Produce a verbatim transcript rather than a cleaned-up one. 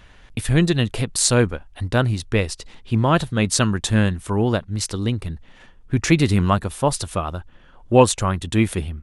If Herndon had kept sober and done his best, he might have made some return for all that Mister Lincoln, who treated him like a foster father, was trying to do for him.